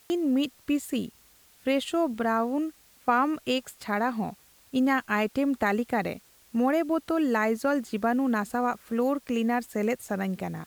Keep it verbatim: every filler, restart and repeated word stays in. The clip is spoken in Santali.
ᱤᱧ ᱢᱤᱛ ᱯᱤᱥᱤ ᱯᱷᱨᱮᱥᱷᱳ ᱵᱨᱟᱣᱩᱱ ᱯᱷᱟᱨᱢ ᱮᱜᱜᱥ ᱪᱷᱟᱰᱟ ᱦᱚ ᱤᱧᱟᱜ ᱟᱭᱴᱮᱢ ᱛᱟᱹᱞᱤᱠᱟ ᱨᱮ ᱢᱚᱲᱮ ᱵᱚᱛᱚᱞ ᱠᱚ ᱞᱟᱭᱡᱚᱞ ᱡᱤᱵᱟᱱᱩ ᱱᱟᱥᱟᱣᱟᱜ ᱯᱷᱞᱳᱨ ᱠᱞᱤᱱᱟᱨ ᱥᱮᱞᱮᱫ ᱥᱟᱱᱟᱧ ᱠᱟᱱᱟ ᱾